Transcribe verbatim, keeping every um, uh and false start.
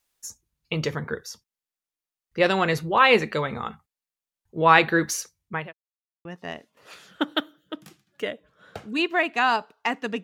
in different groups. The other one is, why is it going on? Why groups might have with it. Okay. We break up at the beginning